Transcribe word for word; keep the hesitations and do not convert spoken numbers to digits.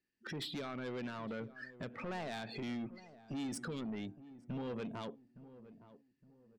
Cristiano Ronaldo, a player who he is currently more than out